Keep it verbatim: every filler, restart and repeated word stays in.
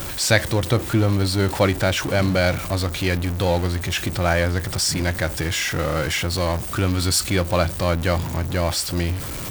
szektor, több különböző kvalitású ember az, aki együtt dolgozik és kitalálja ezeket a színeket, és, és ez a különböző skill paletta adja, adja azt, mi